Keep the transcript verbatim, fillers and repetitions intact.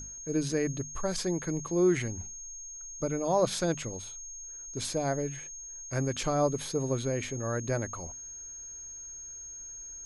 It is a depressing conclusion, but in all essentials, the savage and the child of civilization are identical.